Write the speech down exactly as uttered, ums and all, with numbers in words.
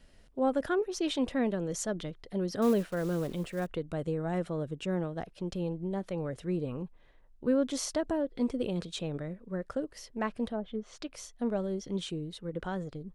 While the conversation turned on this subject and was only for a moment interrupted by the arrival of a journal that contained nothing worth reading, we will just step out into the antechamber where cloaks, macintoshes, sticks, umbrellas, and shoes were deposited.